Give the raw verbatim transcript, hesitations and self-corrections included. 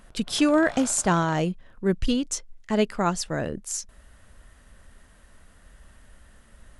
To cure a sty, repeat at a crossroads.